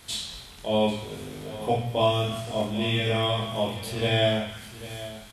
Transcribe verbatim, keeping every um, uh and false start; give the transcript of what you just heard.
av koppar, av lera, av trä,